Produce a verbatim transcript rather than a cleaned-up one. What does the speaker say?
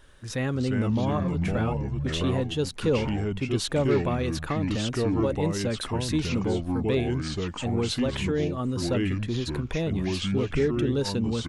examining the maw of a trout which he had just killed to discover by its contents what insects were seasonable for bait, and was lecturing on the subject to his companions, who appeared to listen with